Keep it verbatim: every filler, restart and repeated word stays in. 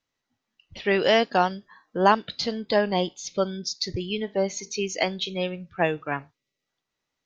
Through Ergon, Lambton donates funds to the university's engineering program.